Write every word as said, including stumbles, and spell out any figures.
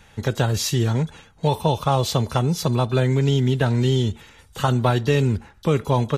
กระจายเสียงหัวข้อข่าวสำคัญสำหรับแรงมื้อนี้มีดังนี้ท่านไบเดนเปิดกอง